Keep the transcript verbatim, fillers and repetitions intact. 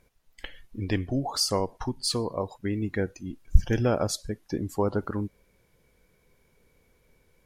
In dem Buch sah Puzo auch weniger die Thriller-Aspekte im Vordergrund.